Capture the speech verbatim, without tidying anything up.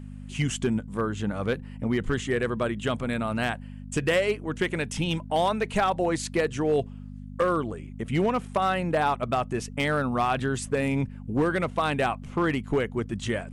Houston version of it, and we appreciate everybody jumping in on that. Today, we're picking a team on the Cowboys schedule early. If you want to find out about this Aaron Rodgers thing, we're going to find out pretty quick with the Jets.